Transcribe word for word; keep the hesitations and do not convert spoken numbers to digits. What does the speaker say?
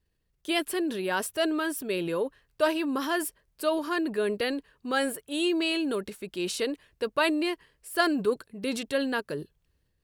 کینٛژن ریاستن منٛز میلٮ۪و تۄہہِ محظ ژۄوہن گٲنٛٹن منٛز ای میل نوٹفکیشن تہٕ پننہِ صندُک ڈجٹل نقل۔